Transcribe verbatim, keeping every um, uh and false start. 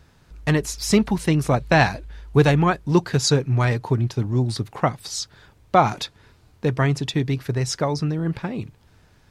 And it's simple things like that, where they might look a certain way according to the rules of Crufts, but their brains are too big for their skulls and they're in pain.